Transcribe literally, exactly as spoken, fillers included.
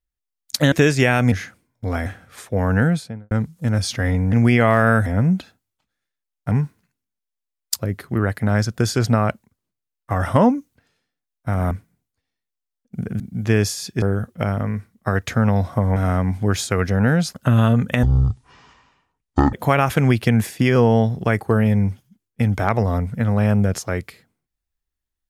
And it is, yeah, I mean, like foreigners in a, in a strange, and we are, and um, like we recognize that this is not our home. Uh, this is our, um, our eternal home. Um, we're sojourners, um, and quite often we can feel like we're in in Babylon, in a land that's like